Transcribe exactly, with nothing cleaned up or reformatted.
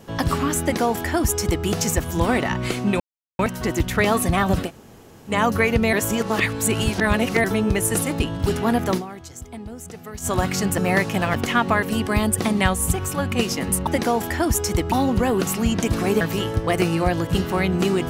Across the Gulf Coast to the beaches of Florida, north to the trails in Alabama. Now Great America Ironic Irving, Mississippi, with one of the largest and most diverse selections American R V top R V brands, and now six locations. The Gulf Coast to the all roads lead to Great R V. Whether you are looking for a new adventure